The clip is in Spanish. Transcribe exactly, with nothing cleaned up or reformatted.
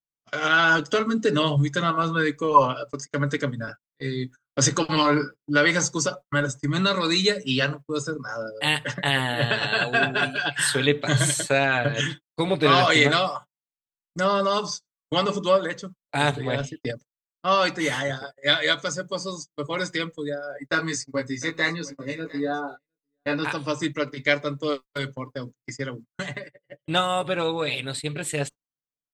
Ah, actualmente no, ahorita nada más me dedico a, prácticamente a caminar. Eh, así como la vieja excusa, me lastimé una rodilla y ya no puedo hacer nada. Ah, ah, uy, suele pasar. ¿Cómo te No, oye, lastimaste? no, no, no, pues, jugando fútbol, de hecho, Ah, este, ya bueno. hace tiempo. No, ahorita ya, ya, ya, ya pasé por esos mejores tiempos, ya, ahorita a mis cincuenta y siete años, imagínate, ya, ya no es tan Ah, fácil practicar tanto deporte, aunque quisiera uno. no, pero bueno, siempre se hace.